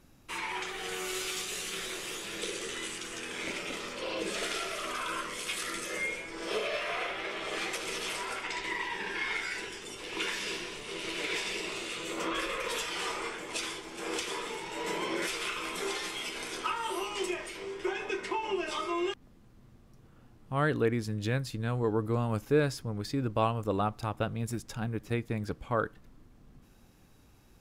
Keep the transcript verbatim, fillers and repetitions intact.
Alright, ladies and gents, you know where we're going with this. When we see the bottom of the laptop, that means it's time to take things apart.